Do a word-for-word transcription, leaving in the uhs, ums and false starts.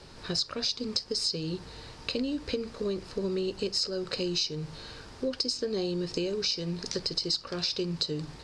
has crashed into the sea. Can you pinpoint for me its location? What is the name of the ocean that it is crashed into?